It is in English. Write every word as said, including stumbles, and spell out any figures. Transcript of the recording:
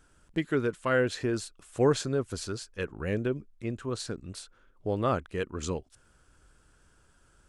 speaker that fires his force and emphasis at random into a sentence will not get results.